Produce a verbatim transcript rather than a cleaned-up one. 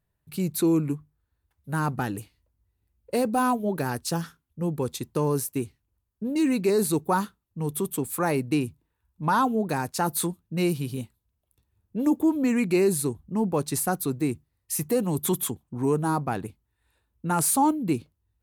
nke itoolu n'abalị. Ebe anwụ ga-acha n'ụbọchị Tọzdee. Mmiri ga-ezokwa n'ụtụtụ Fraịdee ma anwụ ga-achatụ n'ehihie. Nnukwu mmiri ga-ezo n'ụbọchị Satọdee site n'ụtụtụ ruo n'abalị. Na Sọnde,